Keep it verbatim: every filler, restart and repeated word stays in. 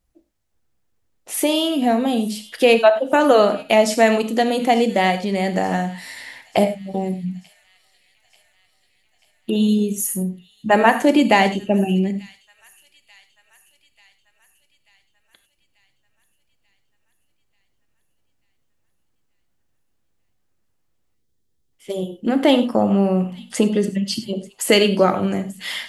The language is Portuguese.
Sim, realmente. Porque, igual você falou, eu acho que vai muito da mentalidade, né? Da, é, isso. Da maturidade também, né? Sim. Não tem como simplesmente ser igual, né?